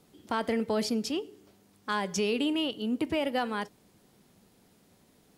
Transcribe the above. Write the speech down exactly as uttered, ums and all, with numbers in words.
పాత్రను పోషించి ఆ జేడీని ఇంటి పేరుగా మార్చి